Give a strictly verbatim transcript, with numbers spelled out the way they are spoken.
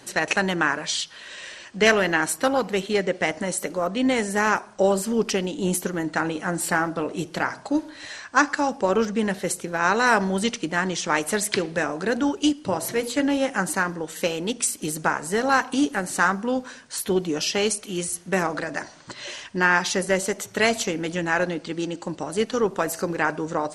Svetlane Maraš. Delo je nastalo dve hiljade petnaeste. godine za ozvučeni instrumentalni ansambl i traku, a kao porudžbina festivala Muzički dani Švajcarske u Beogradu i posvećena je ansamblu Feniks iz Bazela i ansamblu Studio šest iz Beograda. Na šezdeset trećoj međunarodnoj tribini kompozitora u poljskom gradu Vroclavu